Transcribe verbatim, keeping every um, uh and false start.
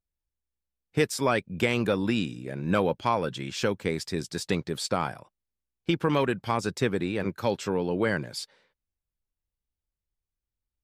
Hits like Ganga Lee and No Apology showcased his distinctive style. He promoted positivity and cultural awareness,